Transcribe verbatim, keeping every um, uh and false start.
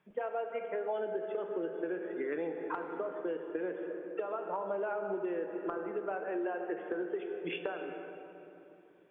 جوز یک حیوان بسیار پر استرسیه، یعنی حساس به استرس. جوز حامله هم بوده، مزید بر علت استرسش بیشتر بود.